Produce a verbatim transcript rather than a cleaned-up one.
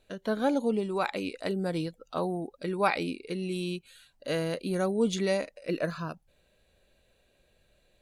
تغلغل الوعي المريض أو الوعي اللي يروج له الإرهاب.